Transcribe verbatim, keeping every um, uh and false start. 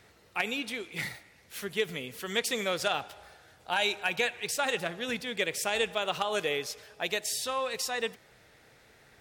I need you, forgive me for mixing those up. I, I get excited, I really do get excited by the holidays. I get so excited.